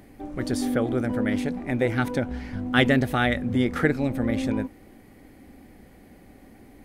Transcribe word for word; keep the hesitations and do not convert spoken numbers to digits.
which is filled with information, and they have to identify the critical information that